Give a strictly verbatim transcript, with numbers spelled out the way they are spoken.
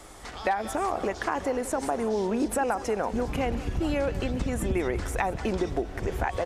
Dancehall, Le Cartel is somebody who reads a lot, you know. You can hear in his lyrics and in the book the fact that